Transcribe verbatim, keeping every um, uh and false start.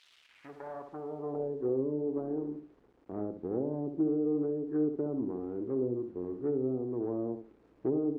I brought you to nature, to mind a little booger on the wall.